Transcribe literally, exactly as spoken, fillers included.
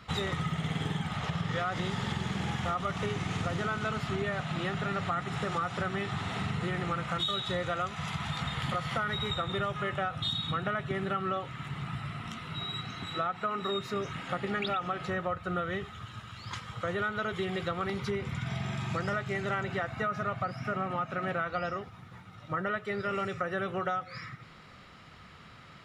వ్యాధి కాబట్టి ప్రజలందరూ స్వీయ నియంత్రణ పాటిస్తే మాత్రమే దీనిని మనం కంట్రోల్ చేయగలం. ప్రస్తుతానికి గంభీరావుపేట మండల కేంద్రంలో లాక్డౌన్ రూల్స్ కఠినంగా అమలు చేయబడుతున్నవి. ప్రజలందరూ దీన్ని గమనించి మండల కేంద్రానికి అత్యవసర పరిస్థితుల్లో మాత్రమే రాగలరు. మండల కేంద్రంలోని ప్రజలు కూడా